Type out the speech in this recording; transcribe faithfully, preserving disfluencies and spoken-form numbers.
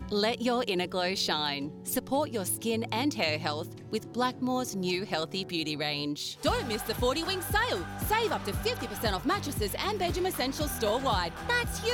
Let your inner glow shine. Support your skin and hair health with Blackmore's new Healthy Beauty range. Don't miss the forty-wing sale. Save up to fifty percent off mattresses and bedroom essentials store-wide. That's huge.